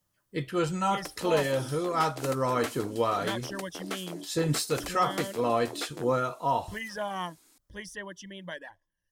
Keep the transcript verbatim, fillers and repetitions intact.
It was not clear who had the right of way. I'm not sure what you mean. Since the traffic lights were off. Please, uh, please say what you mean by that.